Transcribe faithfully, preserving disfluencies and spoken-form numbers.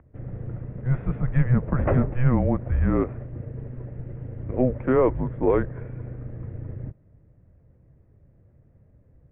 I guess this will give you a pretty good view of what the, uh, the whole cab looks like.